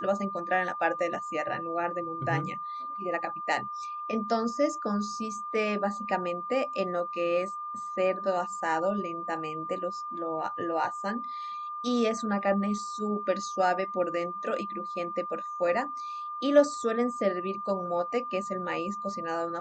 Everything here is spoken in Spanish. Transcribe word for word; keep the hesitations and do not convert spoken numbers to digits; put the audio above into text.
lo vas a encontrar en la parte de la sierra, en lugar de Ujú. montaña y de la capital. Entonces consiste básicamente en lo que es cerdo asado lentamente, los, lo, a- lo asan y es una carne súper suave por dentro y crujiente por fuera. Y los suelen servir con mote, que es el maíz cocinado de una